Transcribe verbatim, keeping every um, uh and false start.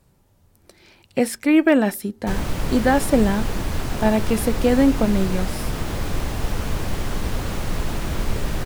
Escribe la cita y dásela para que se queden con ellos.